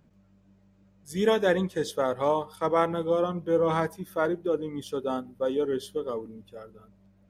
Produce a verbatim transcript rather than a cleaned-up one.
زیرا در این کشورها خبرنگاران به راحتی فریب داده می‌شدند و یا رشوه قبول می‌کردند.